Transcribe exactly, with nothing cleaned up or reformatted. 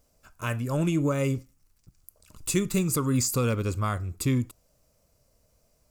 And the only way, two things that really stood out about this, Martin, two